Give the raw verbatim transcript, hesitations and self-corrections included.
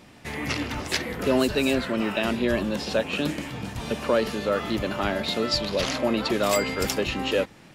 The only thing is, when you're down here in this section, the prices are even higher. So this was like twenty-two dollars for a fish and chip.